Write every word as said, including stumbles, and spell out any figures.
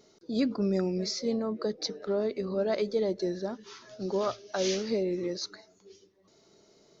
yigumiye mu Misiri nubwo Tripoli ihora igerageza ngo ayohererezwe